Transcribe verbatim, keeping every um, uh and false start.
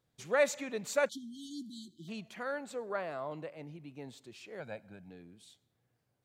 He's rescued in such a way that he turns around and he begins to share that good news